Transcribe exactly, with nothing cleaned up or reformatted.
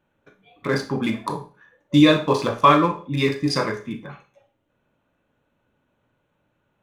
Respubliko. Tial post la falo li estis arestita.